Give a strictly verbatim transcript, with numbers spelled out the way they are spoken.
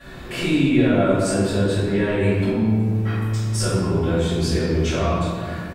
Key uh, centre to the A seven chord note you see on the chart